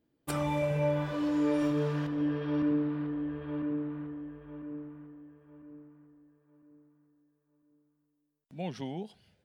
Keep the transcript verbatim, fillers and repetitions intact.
Bonjour,